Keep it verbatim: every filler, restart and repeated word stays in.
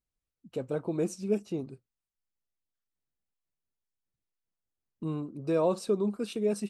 Que é pra comer se divertindo. Hum, The Office eu nunca cheguei a assistir.